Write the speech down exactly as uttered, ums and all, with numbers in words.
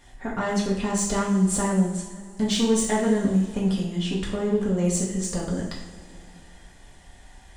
Her eyes were cast down in silence, and she was evidently thinking as she toyed with the lace of his doublet.